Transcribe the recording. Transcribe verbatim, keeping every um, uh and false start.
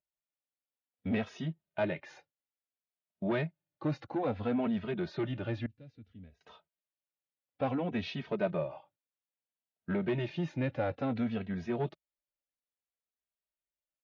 Merci, Alex. Ouais, Costco a vraiment livré de solides résultats ce trimestre. Parlons des chiffres d'abord. Le bénéfice net a atteint deux virgule zéro